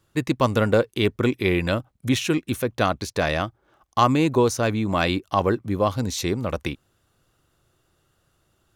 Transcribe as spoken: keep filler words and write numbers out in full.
രണ്ടായിരത്തി പന്ത്രണ്ട് ഏപ്രിൽ ഏഴിന് വിഷ്വൽ ഇഫക്റ്റ് ആർട്ടിസ്റ്റായ അമേ ഗോസാവിയുമായി അവൾ വിവാഹനിശ്ചയം നടത്തി.